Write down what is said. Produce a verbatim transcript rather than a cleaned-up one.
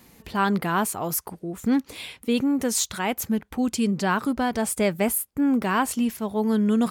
Plan Gas ausgerufen, wegen des Streits mit Putin darüber, dass der Westen Gaslieferungen nur noch